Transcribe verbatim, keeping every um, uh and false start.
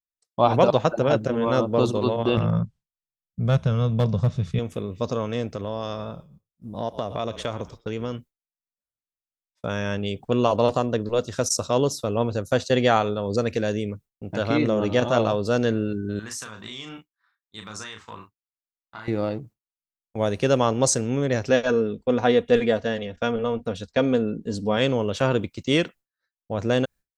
واحدة وبرضه واحدة حتى بقى لحد التمرينات ما برضه تظبط اللي الدنيا. هو بقى التمرينات برضه خفف فيهم في الفترة الأولانية، أنت اللي هو مقاطع بقالك شهر تقريبا، فيعني كل العضلات عندك دلوقتي خاسة خالص، فاللي هو ما تنفعش ترجع على أوزانك القديمة. أنت فاهم؟ أكيد، لو ما رجعت على اه. الأوزان اللي لسه بادئين يبقى زي الفل. ايوه ايوه. وبعد كده مع الماسل ميموري هتلاقي ال- كل حاجة بترجع تاني. فاهم؟ اللي هو أنت مش هتكمل أسبوعين ولا شهر بالكتير وهتلاقي